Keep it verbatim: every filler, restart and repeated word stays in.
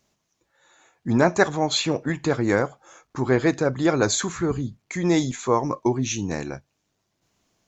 Une intervention ultérieure pourrait rétablir la soufflerie cunéiforme originelle.